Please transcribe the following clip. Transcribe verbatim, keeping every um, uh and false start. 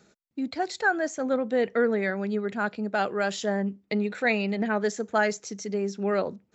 You touched on this a little bit earlier when you were talking about Russia and, and Ukraine and how this applies to today's world.